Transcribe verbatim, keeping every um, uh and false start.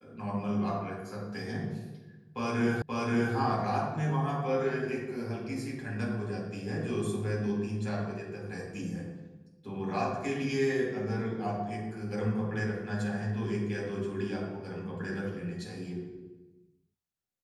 Normal आप रख सकते हैं। पर पर हाँ, रात में वहां पर एक हल्की सी ठंडक हो जाती है जो सुबह दो तीन चार बजे तक रहती है। तो रात के लिए अगर आप एक गर्म कपड़े रखना चाहें तो एक या दो जोड़ी आपको गर्म कपड़े रख लेने चाहिए।